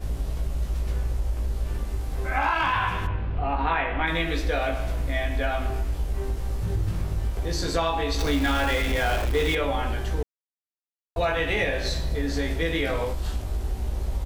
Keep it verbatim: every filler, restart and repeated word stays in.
Uh, hi, my name is Doug, and um, this is obviously not a uh, video on the tour. What it is, is a video